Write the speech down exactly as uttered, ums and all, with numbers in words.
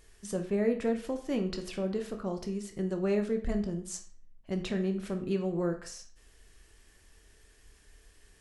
It is a very dreadful thing to throw difficulties in the way of repentance and turning from evil works.